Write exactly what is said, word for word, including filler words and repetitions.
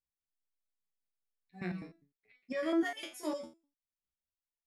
Hımm. Yanında et ol